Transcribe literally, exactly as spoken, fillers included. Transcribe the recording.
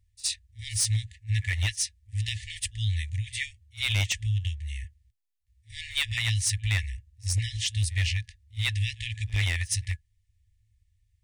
Он смог, наконец, вдохнуть полной грудью и лечь поудобнее. Он не боялся плена, знал, что сбежит, едва только появится так.